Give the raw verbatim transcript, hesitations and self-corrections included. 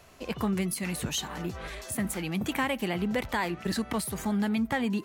e convenzioni sociali, senza dimenticare che la libertà è il presupposto fondamentale di